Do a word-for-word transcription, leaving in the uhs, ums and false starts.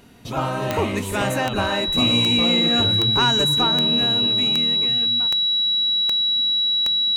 Und ich weiß, er bleibt hier, alles fangen wir.